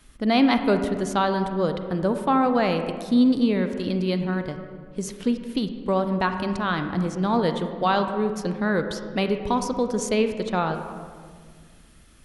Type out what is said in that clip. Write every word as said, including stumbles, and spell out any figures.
The name echoed through the silent wood, and though far away, the keen ear of the Indian heard it. His fleet feet brought him back in time, and his knowledge of wild roots and herbs made it possible to save the child.